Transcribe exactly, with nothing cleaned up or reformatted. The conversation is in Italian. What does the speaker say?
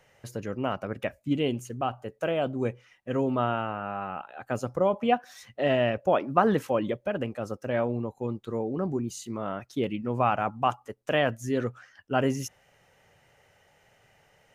questa giornata, perché Firenze batte tre a due Roma a casa propria, eh, poi Valle Foglia perde in casa tre a uno contro una buonissima Chieri, Novara batte tre a zero la Resistenza